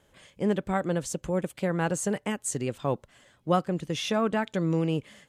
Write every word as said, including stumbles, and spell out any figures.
in the Department of Supportive Care Medicine at City of Hope. Welcome to the show, Doctor Mooney.